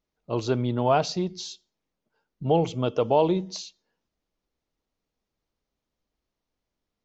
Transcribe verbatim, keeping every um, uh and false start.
Els aminoàcids, molts metabòlits,